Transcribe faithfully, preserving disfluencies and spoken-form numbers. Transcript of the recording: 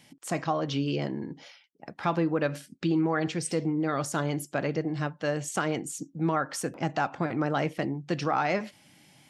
psychology and I probably would have been more interested in neuroscience, but I didn't have the science marks at, at that point in my life and the drive.